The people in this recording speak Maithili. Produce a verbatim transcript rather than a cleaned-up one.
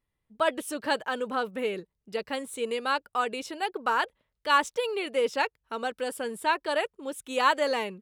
बड्ड सुखद अनुभव भेल जखन सिनेमाक ऑडिशनक बाद कास्टिंग निर्देशक हमर प्रशंसा करैत मुस्किया देलनि।